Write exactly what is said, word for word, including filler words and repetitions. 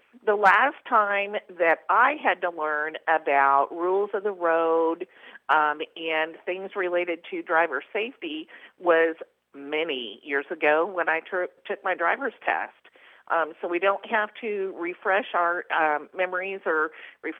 The last time that I had to learn about rules of the road um, and things related to driver safety was many years ago when I ter- took my driver's test. Um, so we don't have to refresh our um, memories or ref-